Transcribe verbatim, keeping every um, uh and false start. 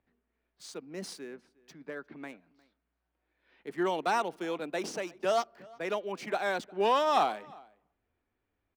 submissive to their commands. If you're on a battlefield and they say duck, they don't want you to ask why.